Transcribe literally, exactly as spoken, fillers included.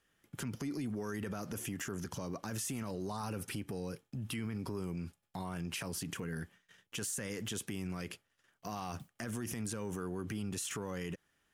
completely worried about the future of the club. I've seen a lot of people doom and gloom on Chelsea Twitter. Just say it, just being like, uh, everything's over. We're being destroyed.